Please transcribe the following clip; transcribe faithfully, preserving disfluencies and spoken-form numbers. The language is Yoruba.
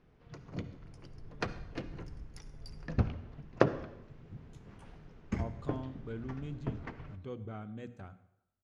ọ̀kan pẹ̀lú méjì dọ́gba mẹ́ta.